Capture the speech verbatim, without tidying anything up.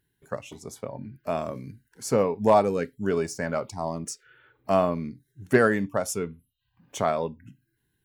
crushes this film. Um, so a lot of like really standout talents. Um, very impressive child